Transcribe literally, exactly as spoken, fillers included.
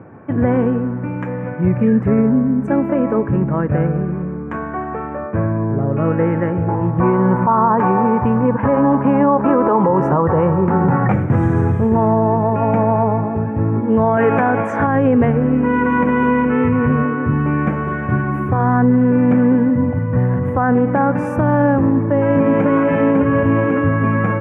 如見斷爭飛到傾台地，流流離離緣化雨蝶，輕飄飄到無愁地。愛愛得凄美，分分得傷悲。